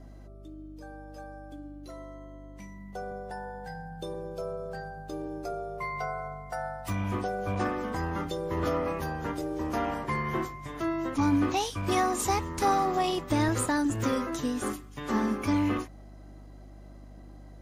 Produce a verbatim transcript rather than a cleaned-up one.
One day we'll set away bell sounds to kiss a girl.